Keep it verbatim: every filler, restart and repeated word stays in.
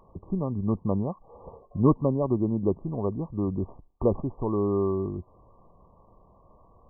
thune, hein, d'une autre manière. Une autre manière de gagner de la thune, on va dire, de, de se placer sur le